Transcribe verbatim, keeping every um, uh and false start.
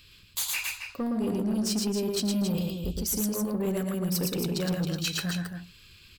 Kongo erimu ekibira ekinene ekisinga okubeeramu emisota egya buli kika.